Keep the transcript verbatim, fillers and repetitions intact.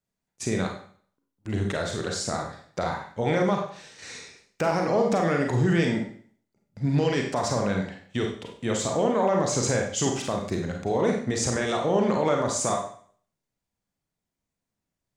siinä lyhykäisyydessään tämä ongelma. Tämähän on tämmöinen niin kuin hyvin monitasoinen juttu, jossa on olemassa se substantiivinen puoli, missä meillä on olemassa